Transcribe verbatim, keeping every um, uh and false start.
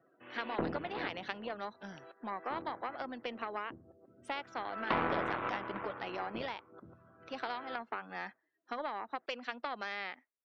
หาหมอมันก็ไม่ได้หายในครั้งเดียวเนาะหมอก็บอกว่าเออมันเป็นภาวะแทรกซ้อนมาเกิดจากการเป็นกรดไหลย้อนนี่แหละที่เขาเล่าให้เราฟังนะเขาก็บอกว่าพอเป็นครั้งต่อมา